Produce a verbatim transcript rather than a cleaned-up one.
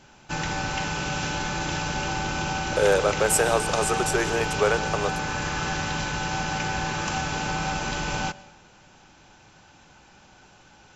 Ee, bak ben seni haz hazırlık sürecinden itibaren anlattım.